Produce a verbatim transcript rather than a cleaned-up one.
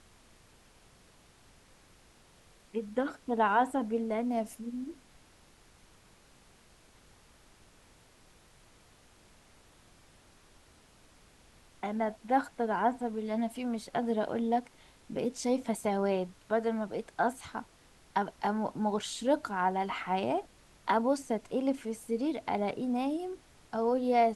الضغط العصبي اللي انا فيه. انا الضغط العصبي اللي انا فيه مش قادرة اقولك. بقيت شايفة سواد بدل ما بقيت اصحى ابقى م- مشرقة على الحياة. ابص اتقلب في السرير الاقيه نايم، اقول يا